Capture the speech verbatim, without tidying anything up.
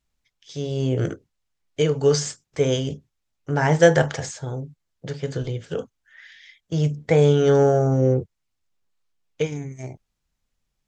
que eu gostei mais da adaptação do que do livro. E tenho, é,